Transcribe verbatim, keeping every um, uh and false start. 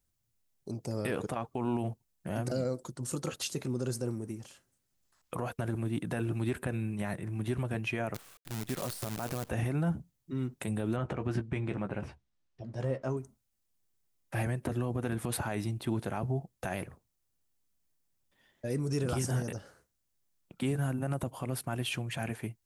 انت كنت اقطع كله، انت فاهم. كنت المفروض تروح تشتكي المدرس ده للمدير. رحنا للمدير ده، المدير كان يعني المدير ما كانش يعرف، المدير اصلا بعد ما تأهلنا امم. كان جاب لنا ترابيزة بينج المدرسة. طب ده رايق قوي. فاهم انت، اللي هو بدل الفسحة عايزين تيجوا تلعبوا تعالوا. ايه المدير جينا العسلية ده؟ جينا قال لنا طب خلاص معلش ومش عارف ايه.